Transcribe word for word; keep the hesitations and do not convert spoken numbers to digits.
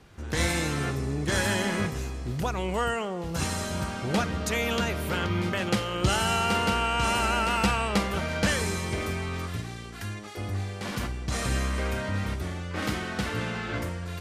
What a world, what a life I'm in love. Hey.